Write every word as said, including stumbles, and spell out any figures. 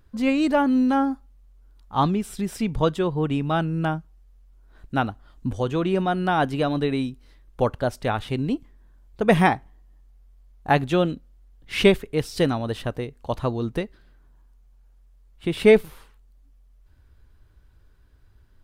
যেই রান্না আমি শ্রী শ্রী ভজ হরি মান্না। না না, ভজরিয়ে মান্না আজকে আমাদের এই পডকাস্টে আসেননি, তবে হ্যাঁ একজন শেফ এসছেন আমাদের সাথে কথা বলতে। সে শেফ